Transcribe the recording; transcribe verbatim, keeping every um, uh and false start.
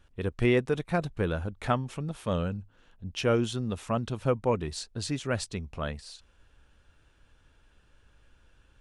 It appeared that a caterpillar had come from the fern and chosen the front of her bodice as his resting place.